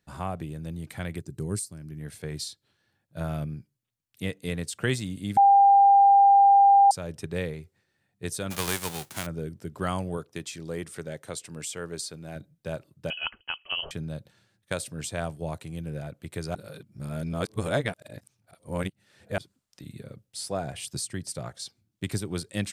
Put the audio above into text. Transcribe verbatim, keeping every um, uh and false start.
a hobby, and then you kind of get the door slammed in your face. Um, it, and it's crazy. Even side today, it's unbelievable kind of the, the groundwork that you laid for that customer service and that, that, that, that customers have walking into that, because I, uh, not what I got, uh, the uh, slash, the street stocks, because it was entry